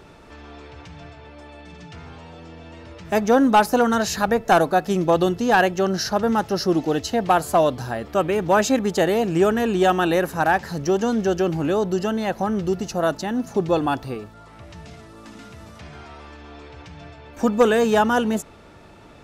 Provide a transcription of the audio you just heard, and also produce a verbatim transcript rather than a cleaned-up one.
একজন বার্সেলোনার সাবেক তারকা কিংবদন্তি আরেকজন সবেমাত্র শুরু করেছে বার্সা অধ্যায়। তবে বয়সের বিচারে লিওনেল ইয়ামালের ফারাক যোজন যোজন হলেও দুজনই এখন দুটি ছড়াচ্ছেন ফুটবল মাঠে। ফুটবলে ইয়ামাল মেসি